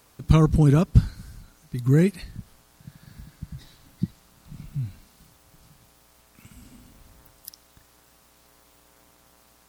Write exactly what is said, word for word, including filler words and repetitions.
the PowerPoint up. That'd be great.